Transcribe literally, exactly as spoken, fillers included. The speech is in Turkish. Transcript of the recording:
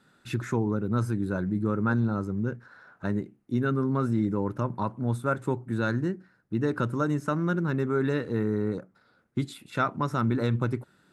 Işık şovları nasıl güzel bir görmen lazımdı. Hani inanılmaz iyiydi ortam. Atmosfer çok güzeldi. Bir de katılan insanların hani böyle e, hiç şey yapmasan bile empati